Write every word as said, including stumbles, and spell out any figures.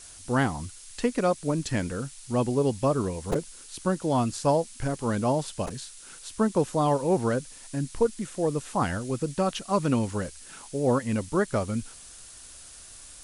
Brown. Take it up when tender, rub a little butter over it, sprinkle on salt, pepper, and allspice, sprinkle flour over it, and put before the fire with a Dutch oven over it, or in a brick oven